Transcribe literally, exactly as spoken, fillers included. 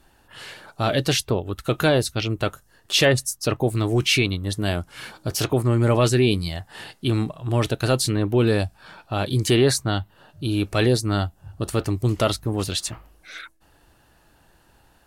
А это что? Вот какая, скажем так, часть церковного учения, не знаю, церковного мировоззрения им может оказаться наиболее а, интересна и полезна вот в этом бунтарском возрасте?